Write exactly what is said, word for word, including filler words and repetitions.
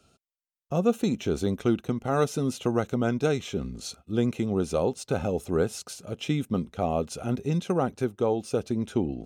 Other features include comparisons to recommendations, linking results to health risks, achievement cards, and interactive goal-setting tools.